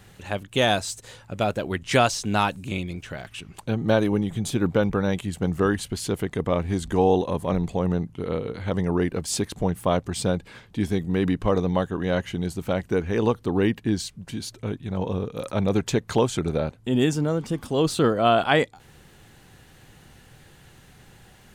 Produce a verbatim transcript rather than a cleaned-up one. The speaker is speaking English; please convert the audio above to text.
have guessed about that we're just not gaining traction. And Maddie, when you consider Ben Bernanke's been very specific about his goal of unemployment uh, having a rate of six point five percent, do you think maybe part of the market reaction is the fact that, hey, look, the rate is just uh, you know uh, another tick closer to that? It is another tick closer. Uh, I.